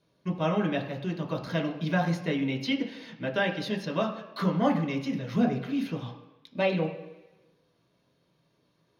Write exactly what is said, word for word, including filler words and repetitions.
Nous parlons, le mercato est encore très long. Il va rester à United. Maintenant, la question est de savoir comment United va jouer avec lui, Florent. Bah, ils l'ont.